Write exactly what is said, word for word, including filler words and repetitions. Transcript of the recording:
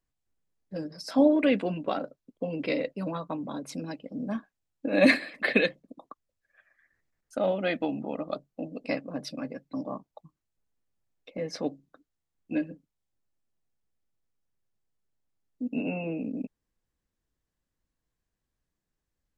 그 서울의 본, 본 게 영화관 마지막이었나? 네, 그래. 서울의 본 보러 갔던 게 마지막이었던 것 같고. 계속, 네. 음,